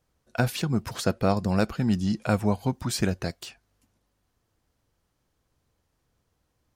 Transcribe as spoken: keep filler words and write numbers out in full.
affirme pour sa part dans l'après-midi avoir repoussé l'attaque.